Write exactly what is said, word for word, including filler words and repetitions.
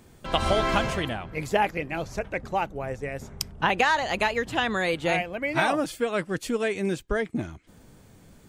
The whole country now. Exactly. Now set the clock, wise ass. I got it. I got your timer, A J. All right, let me know. I almost feel like we're too late in this break now.